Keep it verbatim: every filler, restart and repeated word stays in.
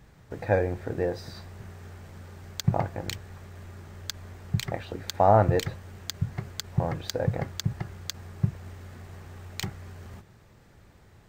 the coding for this. If I can actually find it. Hold on just a second.